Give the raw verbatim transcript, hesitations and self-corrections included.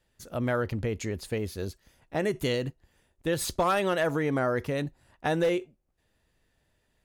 American patriots' faces. And it did. They're spying on every American. And they